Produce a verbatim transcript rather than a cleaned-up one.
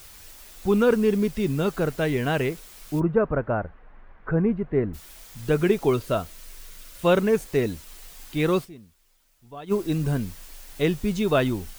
पुनर्निर्मिती न करता येणारे ऊर्जा प्रकार, खनिज तेल, दगडी कोळसा, फर्नेस तेल, केरोसिन, वायू इंधन, एलपीजी वायू